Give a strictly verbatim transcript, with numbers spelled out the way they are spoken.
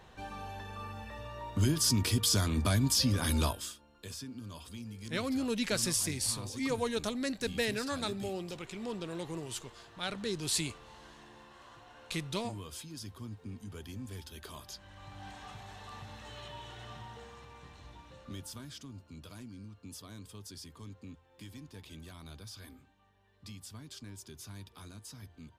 Wilson Kipsang beim Zieleinlauf. E ognuno dica a se stesso: io voglio talmente bene, non al mondo, perché il mondo non lo conosco, ma Arbedo sì, che do nur vier Sekunden über dem Weltrekord. Mit zwei Stunden, drei Minuten, zweiundvierzig Sekunden gewinnt der Kenianer das Rennen. Die zweitschnellste Zeit aller Zeiten